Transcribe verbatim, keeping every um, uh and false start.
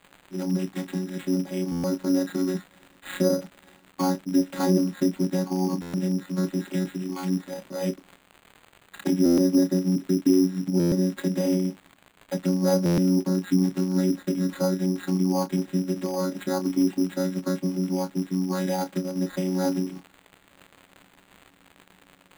Damit der typischen Themenwolf-Verletzung Art des Teilens into the whole openings versus scarcity mindset, right? Schedule residence begins with today. At the revenue or choose the rates that you're charging somebody walking through the door. It's your obligation to charge the person who's walking through right after them the same revenue.